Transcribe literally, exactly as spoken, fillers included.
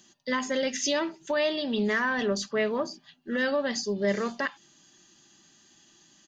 La selección fue eliminada de los Juegos luego de su derrota.